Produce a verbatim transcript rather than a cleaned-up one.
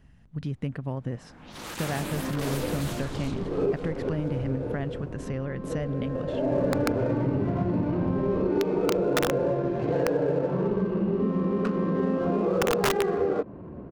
What do you think of all this? said Athos in a low tone to D'Artagnan, after explaining to him in French what the sailor had said in English.